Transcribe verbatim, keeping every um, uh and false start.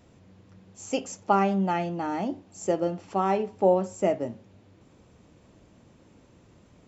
six five nine nine seven five four seven